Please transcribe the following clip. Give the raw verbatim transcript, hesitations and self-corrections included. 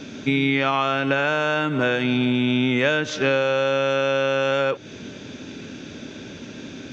على من يشاء